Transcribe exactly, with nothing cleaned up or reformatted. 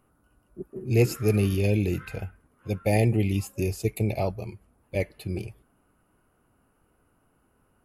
Less than a year later, the band released their second album, "Back to Me".